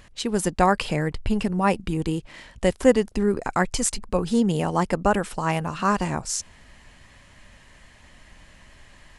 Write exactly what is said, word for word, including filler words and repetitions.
She was a dark-haired, pink-and-white beauty that flitted through artistic bohemia like a butterfly in a hothouse.